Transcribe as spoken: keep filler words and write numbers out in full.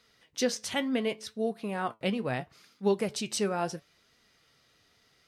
Just ten minutes walking out anywhere will get you two hours of